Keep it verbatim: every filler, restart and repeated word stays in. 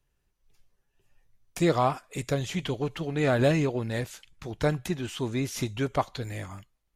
Théra est ensuite retournée à l'aéronef pour tenter de sauver ses deux partenaires.